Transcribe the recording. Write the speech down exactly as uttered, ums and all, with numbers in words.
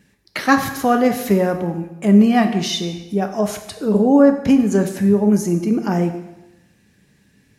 Kraftvolle Färbung, energische, ja oft rohe Pinselführung sind ihm eigen.